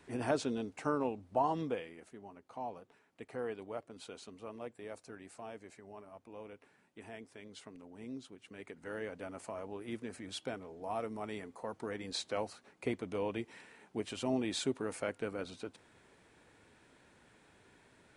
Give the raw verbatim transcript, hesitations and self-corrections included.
It has an internal bomb bay, if you want to call it, to carry the weapon systems. Unlike the F thirty-five, if you want to upload it, you hang things from the wings, which make it very identifiable, even if you spend a lot of money incorporating stealth capability, which is only super effective as it's a